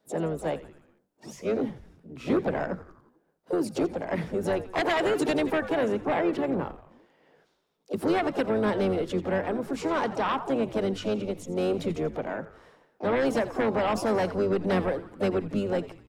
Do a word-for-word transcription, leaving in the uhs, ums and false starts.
And I was like, Jupiter? Who's Jupiter? He's like, I think it's a good name for a kid. I was like, what are you talking about? If we have a kid, we're not naming it Jupiter, and we're for sure not adopting a kid and changing its name to Jupiter. Not only is that cruel, but also like we would never, they would be like